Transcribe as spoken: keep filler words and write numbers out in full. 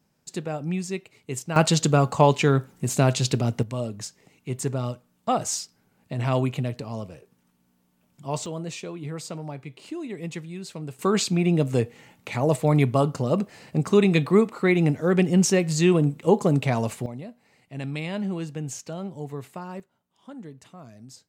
just about music. It's not just about culture. It's not just about the bugs. It's about us and how we connect to all of it. Also on this show, you hear some of my peculiar interviews from the first meeting of the California Bug Club, including a group creating an urban insect zoo in Oakland, California, and a man who has been stung over five hundred times